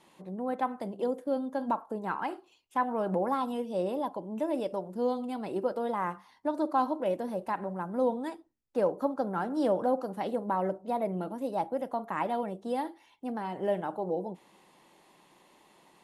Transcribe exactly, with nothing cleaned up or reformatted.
được nuôi trong tình yêu thương cưng bọc từ nhỏ ấy. Xong rồi bố la như thế là cũng rất là dễ tổn thương, nhưng mà ý của tôi là lúc tôi coi khúc đấy tôi thấy cảm động lắm luôn ấy. Kiểu không cần nói nhiều, đâu cần phải dùng bạo lực gia đình mới có thể giải quyết được con cái đâu này kia, nhưng mà lời nói của bố vẫn